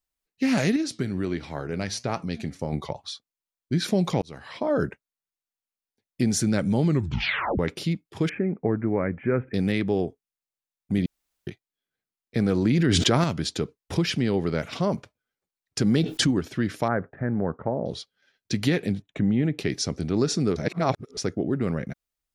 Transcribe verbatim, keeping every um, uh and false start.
Yeah, it has been really hard. And I stopped making phone calls. These phone calls are hard. It's in that moment of, do I keep pushing or do I just enable mediocrity? And the leader's job is to push me over that hump, to make two or three, five, ten more calls, to get and communicate something, to listen to it's like what we're doing right now.